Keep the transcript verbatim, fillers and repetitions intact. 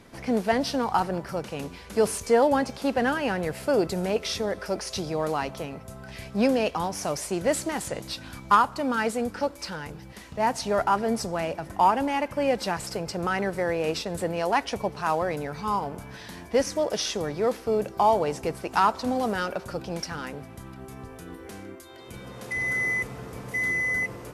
Conventional oven cooking, you'll still want to keep an eye on your food to make sure it cooks to your liking. You may also see this message, optimizing cook time. That's your oven's way of automatically adjusting to minor variations in the electrical power in your home. This will assure your food always gets the optimal amount of cooking time.